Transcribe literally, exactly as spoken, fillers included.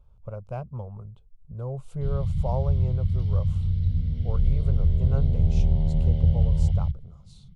but at that moment, no fear of falling in of the roof or even of inundation was capable of stopping us.